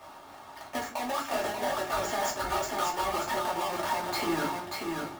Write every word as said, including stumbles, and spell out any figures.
This almost doesn't make the process of personal life take a long time to, to